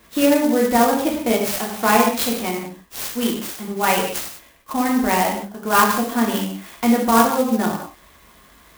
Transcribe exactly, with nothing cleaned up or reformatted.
Here were delicate bits of fried chicken, sweet and white, cornbread, a glass of honey, and a bottle of milk.